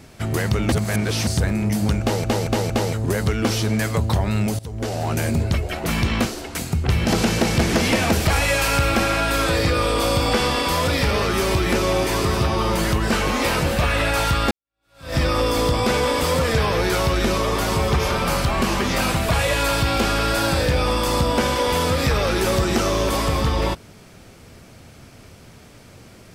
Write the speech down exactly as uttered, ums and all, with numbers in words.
Revolution bender should send you an oh, oh, oh, oh. Revolution never come with a warning. Yeah, fire, yo, yo, yo, yo. Yeah, fire, yo, yo, yo, yo. Yeah, fire, yo, yo, yo, yo.